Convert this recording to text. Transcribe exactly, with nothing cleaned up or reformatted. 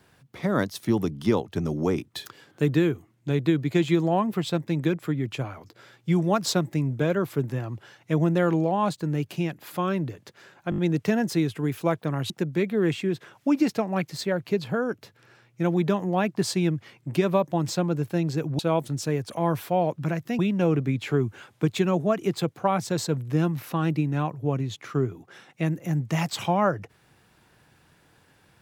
Parents feel the guilt and the weight. They do. They do, because you long for something good for your child. You want something better for them, and when they're lost and they can't find it, I mean, the tendency is to reflect on our... The bigger issue is we just don't like to see our kids hurt. You know, we don't like to see them give up on some of the things that themselves and say it's our fault, but I think we know to be true. But you know what? It's a process of them finding out what is true, and and that's hard.